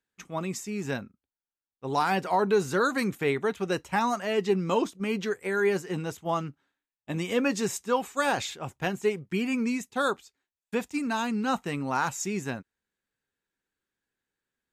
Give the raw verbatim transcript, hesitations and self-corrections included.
twenty season. The Lions are deserving favorites with a talent edge in most major areas in this one, and the image is still fresh of Penn State beating these Terps fifty-nine nothing last season.